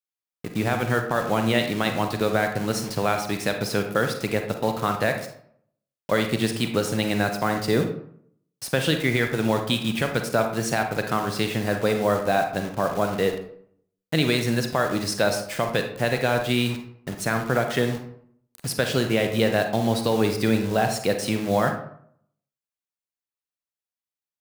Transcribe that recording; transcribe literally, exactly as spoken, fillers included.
If you haven't heard part one yet, you might want to go back and listen to last week's episode first to get the full context. Or you could just keep listening and that's fine too. Especially if you're here for the more geeky trumpet stuff, this half of the conversation had way more of that than part one did. Anyways, in this part we discussed trumpet pedagogy and sound production, especially the idea that almost always doing less gets you more.